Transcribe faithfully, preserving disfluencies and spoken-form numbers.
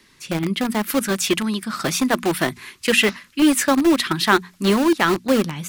前正在负责其中一个核心的部分，就是预测牧场上牛羊未来